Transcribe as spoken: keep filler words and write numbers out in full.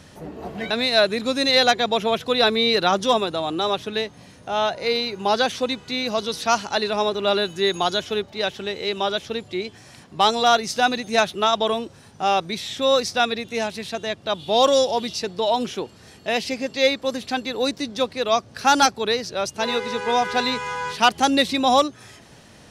আমি দীর্ঘদিন এই এলাকায় বসবাস করি। আমি রাজু আহমেদ আমার নাম। আসলে এই মাজার শরীফটি হযরত শাহ আলী রহমাতুল্লাহ আলাইহির যে মাজার শরীফটি, আসলে এই মাজার শরীফটি বাংলার ইসলামের ইতিহাস না, বরং বিশ্ব ইসলামের ইতিহাসের সাথে একটা বড় অবিচ্ছেদ্য অংশ। সেক্ষেত্রে এই প্রতিষ্ঠানটির ঐতিহ্যকে রক্ষা না করে স্থানীয় কিছু প্রভাবশালী স্বার্থান্বেষী মহল